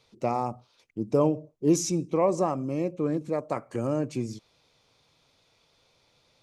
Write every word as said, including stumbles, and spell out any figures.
tá? Então, esse entrosamento entre atacantes